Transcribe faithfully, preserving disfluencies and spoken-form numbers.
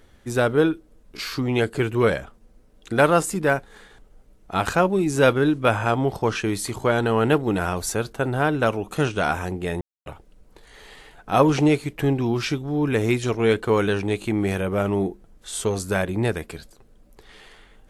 ئیزابل شوینەکردووەیە. لە ڕاستیدا ئاخا بۆ ئیزابل بە هەموو خۆشەویستی خۆیانەوە نەبوونە هاوسەر، تەنها لە ڕووکەشدا ئاهەنگیان گێڕا. ئەو ژنێکی توند و وشک بوو، لە هیچ ڕوویەکەوە لە ژنێکی میهرەبان و سۆزداری نەدەکرد.